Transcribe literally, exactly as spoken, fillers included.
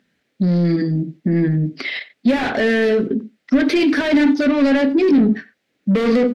Hımm, hımm. Ya, eee, protein kaynakları olarak ne bileyim balık,